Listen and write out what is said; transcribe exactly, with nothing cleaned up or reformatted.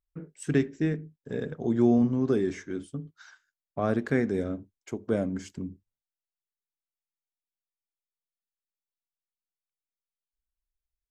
Sürekli e, o yoğunluğu da yaşıyorsun. Harikaydı ya. Çok beğenmiştim.